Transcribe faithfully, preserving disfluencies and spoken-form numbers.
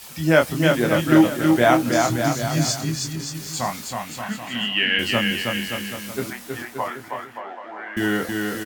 de her familier, der blev verdens rigeste, sådan, sådan, hyggelige, sådan, sådan, sådan, sådan,